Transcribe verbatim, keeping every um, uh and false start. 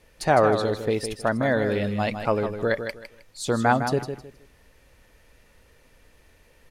Towers are faced primarily in light-colored brick, surmounted